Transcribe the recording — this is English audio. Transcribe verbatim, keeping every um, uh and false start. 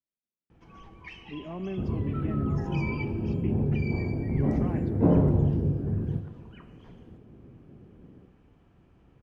The omens will begin in the system to speak. Try to